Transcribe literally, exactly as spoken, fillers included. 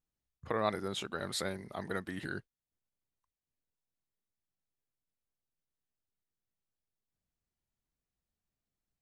put it on his Instagram saying, I'm gonna be here.